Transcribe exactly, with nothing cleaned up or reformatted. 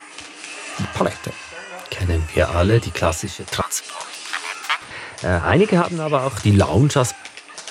Die Palette. Kennen wir alle, die klassische Transportpalette. Äh, einige haben aber auch die Lounge als